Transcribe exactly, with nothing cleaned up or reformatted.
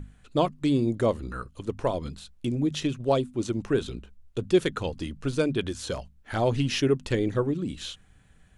Not being governor of the province in which his wife was imprisoned, a difficulty presented itself how he should obtain her release.